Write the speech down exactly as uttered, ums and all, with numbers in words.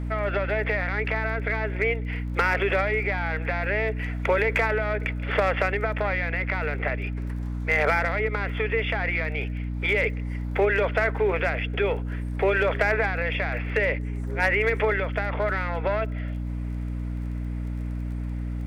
آزادای تهران کرج قزوین، محدودهای گرمدره، پل کلاک، ساسانی و پایانه کلانتری. محورهای مسعود شریانی: یک، پل دختر کوهدشت. دو، پل دختر دره‌شهر. سه، قدیم پل دختر خرم‌آباد.